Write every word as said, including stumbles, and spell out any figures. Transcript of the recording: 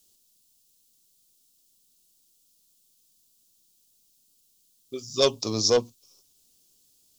بالظبط بالظبط.